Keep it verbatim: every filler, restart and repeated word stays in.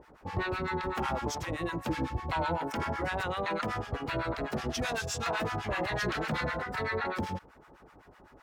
I was ten feet off the ground, just like that.